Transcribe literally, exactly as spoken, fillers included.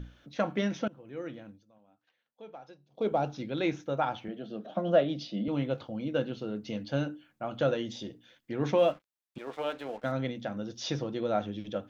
像编顺口溜一样，你知道吗？会把这会把几个类似的大学就是框在一起，用一个统一的就是简称，然后叫在一起。比如说，比如说就我刚刚跟你讲的这七所帝国大学就叫